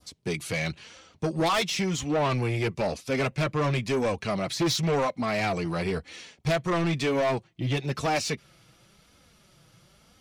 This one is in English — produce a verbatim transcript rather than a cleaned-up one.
It's a big fan. But why choose one when you get both? They got a pepperoni duo coming up. See, this is more up my alley right here. Pepperoni duo. You're getting the classic